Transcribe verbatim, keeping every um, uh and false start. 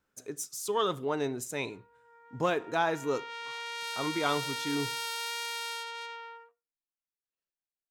It's sort of one and the same. But guys, look, I'm gonna be honest with you.